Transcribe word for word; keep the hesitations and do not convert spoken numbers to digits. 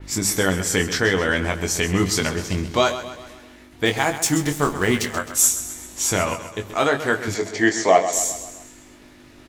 since they're in the same trailer and have the same moves and everything, but they had two different rage arts. So if other characters with two slots